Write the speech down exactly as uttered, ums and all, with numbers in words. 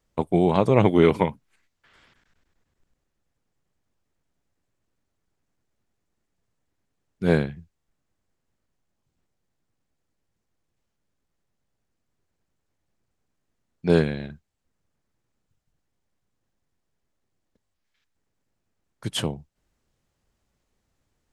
라고 하더라고요. 네. 네. 그쵸.